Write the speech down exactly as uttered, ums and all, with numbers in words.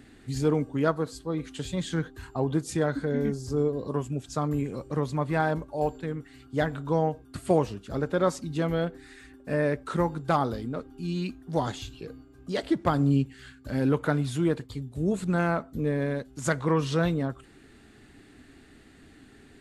wizerunku. Ja we swoich wcześniejszych audycjach z rozmówcami rozmawiałem o tym, jak go tworzyć, ale teraz idziemy krok dalej. No i właśnie, jakie pani lokalizuje takie główne zagrożenia,